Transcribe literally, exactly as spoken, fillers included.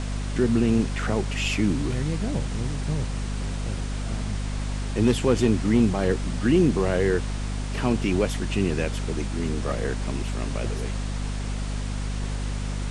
dribbling trout shoe. There you go. There you go. Um, and this was in Greenbrier, Greenbrier County, West Virginia. That's where the Greenbrier comes from, by the way.